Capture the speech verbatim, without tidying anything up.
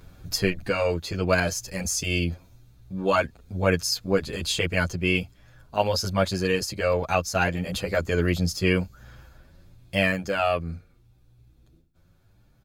to go to the West and see what what it's what it's shaping out to be, almost as much as it is to go outside and, and check out the other regions too. And um,